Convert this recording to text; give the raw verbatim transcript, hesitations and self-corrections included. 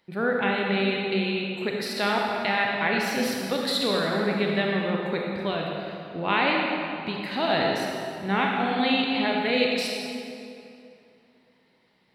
Convert, I made a quick stop at Isis Bookstore. I want to give them a real quick plug. Why? Because not only have they